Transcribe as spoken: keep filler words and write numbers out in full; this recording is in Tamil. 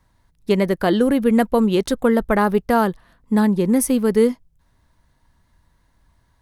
எனது கல்லூரி விண்ணப்பம் ஏற்றுக்கொள்ளப்படாவிட்டால் நான் என்ன செய்வது?